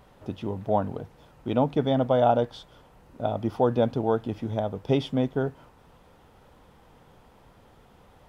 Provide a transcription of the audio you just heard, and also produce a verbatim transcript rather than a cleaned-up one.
that you were born with. We don't give antibiotics uh, before dental work if you have a pacemaker